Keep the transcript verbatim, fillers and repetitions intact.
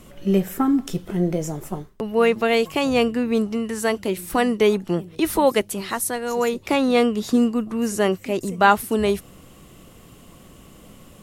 Les femmes qui prennent des enfants. Boy bare kan yangu windin da zankai fondai bu. Ifo ga ti hasarawai kan yangu hingudu zankai ibafu na